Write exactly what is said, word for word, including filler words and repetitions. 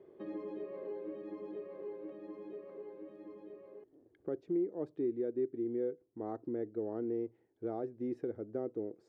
ਪੱਛਮੀ ਆਸਟ੍ਰੇਲੀਆ ਦੇ premier mark ਮੈਕਗੋਵਾਨ ਨੇ ਰਾਜ ਦੀ ਸਰਹੱਦਾਂ ਤੋਂ